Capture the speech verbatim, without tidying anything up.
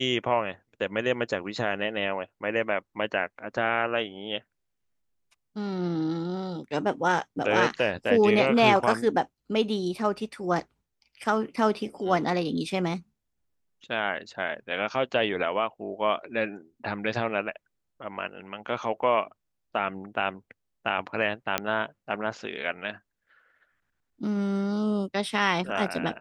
พี่พ่อไงแต่ไม่ได้มาจากวิชาแนะแนวไงไม่ได้แบบมาจากอาจารย์อะไรอย่างเงี้ยอืมก็แบบว่าแบบว่าแต่แต่ครูแต่จริงๆก็เนี่ยแนวคือความก็คือแบบไม่ดีเท่าที่ทวดเข้าเท่าที่ควรอะไรอืมอย่างนี้ใช่ไหมใช่ใช่แต่ก็เข้าใจอยู่แหละว่าครูก็เล่นทำได้เท่านั้นแหละประมาณนั้นมันก็เขาก็ตามตามตามคะแนนตามหน้าตามหน้าสื่อกันนะอืมก็ใช่ใช่เขาอาจจะแบบ